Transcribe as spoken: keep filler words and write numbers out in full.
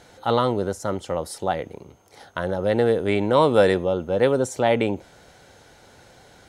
along with some sort of sliding. And whenever we know very well, wherever the sliding